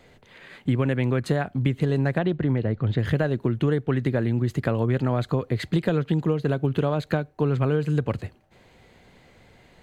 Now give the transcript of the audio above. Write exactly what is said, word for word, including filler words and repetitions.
Ibone Bengoechea, vicelehendakari primera y consejera de Cultura y Política Lingüística al Gobierno vasco, explica los vínculos de la cultura vasca con los valores del deporte.